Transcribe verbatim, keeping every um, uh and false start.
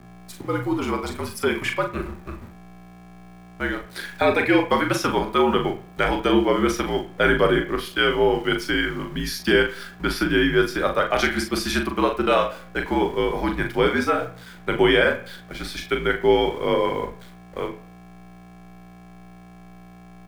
zkusíme jako udržovat, neříkám si, co je jako špatně. Tak jo. Hele, tak jo, bavíme se o hotelu, nebo ne hotelu, bavíme se o everybody, prostě o věci v místě, kde se dějí věci a tak. A řekli jsme si, že to byla teda jako uh, hodně tvoje vize, nebo je, a že jsi ten jako uh, uh,